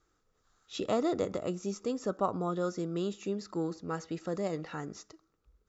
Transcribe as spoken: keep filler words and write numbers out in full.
she added that the existing support models in mainstream schools must be further enhanced